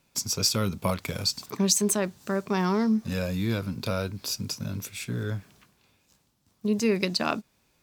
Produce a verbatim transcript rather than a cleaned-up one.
since I started the podcast. Or since I broke my arm. Yeah, you haven't tied since then for sure. You do a good job.